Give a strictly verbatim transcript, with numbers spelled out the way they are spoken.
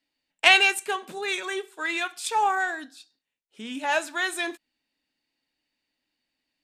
And it's completely free of charge. He has risen.